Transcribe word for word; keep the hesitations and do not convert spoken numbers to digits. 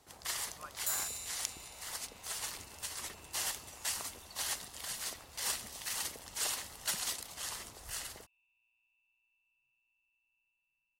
Like that.